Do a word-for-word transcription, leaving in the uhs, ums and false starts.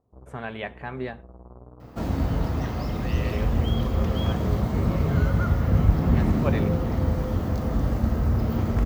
personalidad cambia. Por el